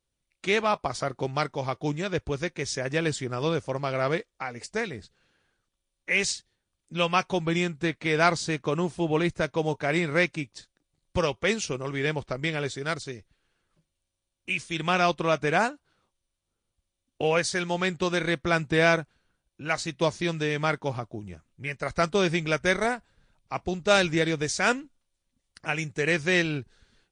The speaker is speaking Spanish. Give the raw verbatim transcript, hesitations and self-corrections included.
¿Qué va a pasar con Marcos Acuña después de que se haya lesionado de forma grave Alex Telles? ¿Es lo más conveniente quedarse con un futbolista como Karim Rekic, propenso, no olvidemos también, a lesionarse, y firmar a otro lateral? ¿O es el momento de replantear la situación de Marcos Acuña? Mientras tanto, desde Inglaterra apunta el diario The Sun al interés del